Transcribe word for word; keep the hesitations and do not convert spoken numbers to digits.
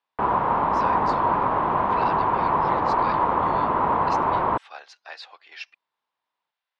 Sein Sohn Wladimir Gricka Junior ist ebenfalls Eishockeyspieler.